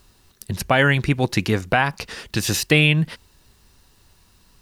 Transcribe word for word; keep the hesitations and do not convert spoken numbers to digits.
inspiring people to give back, to sustain,